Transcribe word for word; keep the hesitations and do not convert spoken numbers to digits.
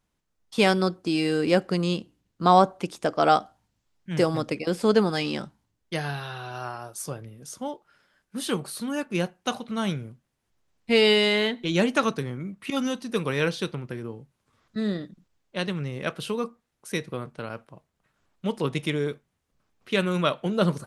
ピアノっていう役に回ってきたからってうんうん。思ったけど、そうでもないんや。いやー、そうやね。そう、むしろ僕その役やったことないんよ。へえ。いや、やりたかったね。ピアノやってたんからやらしようと思ったけど、うん。いや、でもね、やっぱ小学生とかだったら、やっぱ、もっとできるピアノ上手い女の子と